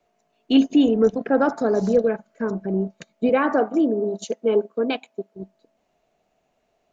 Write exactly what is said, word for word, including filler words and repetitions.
Il film fu prodotto dalla Biograph Company, girato a Greenwich, nel Connecticut.